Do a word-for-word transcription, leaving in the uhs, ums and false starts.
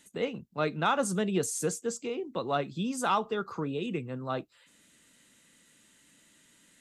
thing. Like, not as many assists this game, but like he's out there creating and like